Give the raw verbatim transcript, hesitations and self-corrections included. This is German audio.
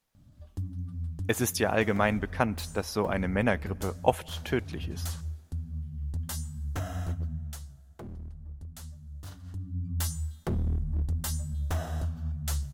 Es ist ja allgemein bekannt, dass so eine Männergrippe oft tödlich ist.